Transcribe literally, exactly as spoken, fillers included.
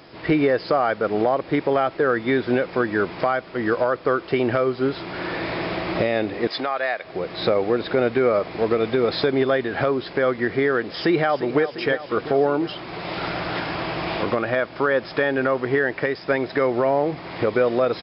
P S I, but a lot of people out there are using it for your five for your R thirteen hoses, and it's not adequate. So we're just going to do a we're going to do a simulated hose failure here and see how the whip check performs. We're going to have Fred standing over here in case things go wrong. He'll be able to let us